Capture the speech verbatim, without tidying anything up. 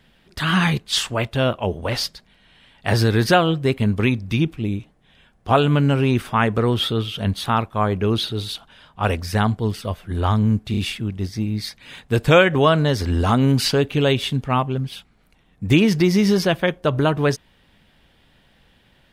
tight sweater or vest. As a result, they can breathe deeply. Pulmonary fibrosis and sarcoidosis are examples of lung tissue disease. The third one is lung circulation problems. These diseases affect the blood vessels.